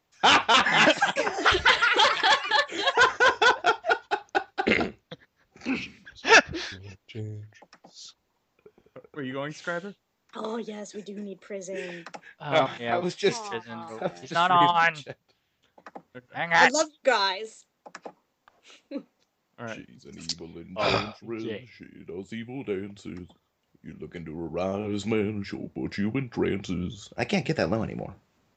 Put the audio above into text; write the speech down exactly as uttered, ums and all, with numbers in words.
Were you going, Scriber? Oh yes, we do need prison. Oh yeah, I was just prison. He's not on. Hang on. I love you guys. All right. She's an evil and dangerous. Oh, she does evil dances. You look into her eyes, man. She'll put you in trances. I can't get that low anymore.